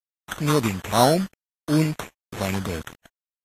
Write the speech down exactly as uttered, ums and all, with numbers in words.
nur den Traum und seine Welt.